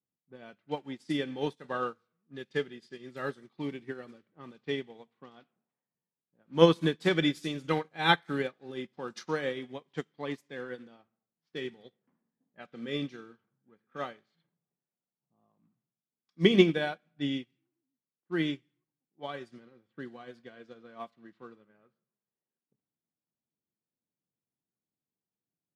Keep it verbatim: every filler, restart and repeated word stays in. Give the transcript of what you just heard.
that what we see in most of our nativity scenes, ours included here on the on the table up front, most nativity scenes don't accurately portray what took place there in the stable at the manger with Christ. Um, meaning that the three wise men, or the three wise guys, as I often refer to them as,